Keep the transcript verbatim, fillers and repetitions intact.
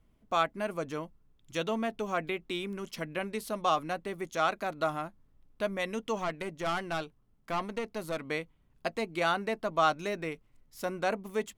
partner ਵਜੋਂ, ਜਦੋਂ ਮੈਂ ਤੁਹਾਡੀ ਟੀਮ ਨੂੰ ਛੱਡਣ ਦੀ ਸੰਭਾਵਨਾ 'ਤੇ ਵਿਚਾਰ ਕਰਦਾ ਹਾਂ ਤਾਂ ਮੈਨੂੰ ਤੁਹਾਡੇ ਜਾਣ ਨਾਲ ਕੰਮ ਦੇ ਤਜ਼ਰਬੇ ਅਤੇ ਗਿਆਨ ਦੇ ਤਬਾਦਲੇ ਦੇ ਸੰਦਰਭ ਵਿੱਚ